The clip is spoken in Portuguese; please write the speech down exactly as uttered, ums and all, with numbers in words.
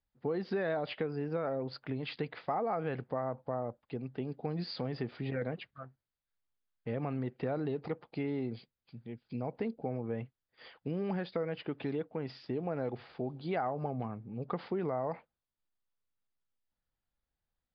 Pois é, acho que às vezes ah, os clientes têm que falar, velho, pra, pra, porque não tem condições, refrigerante. Pra- É, mano, meter a letra, porque não tem como, velho. Um restaurante que eu queria conhecer, mano, era o Fogo e Alma, mano. Nunca fui lá, ó.